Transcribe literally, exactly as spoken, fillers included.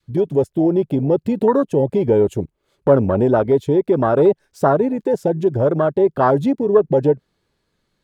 વિદ્યુત વસ્તુઓની કિંમતથી થોડો ચોંકી ગયો છું, પણ મને લાગે છે કે મારે સારી રીતે સજ્જ ઘર માટે કાળજીપૂર્વક બજેટ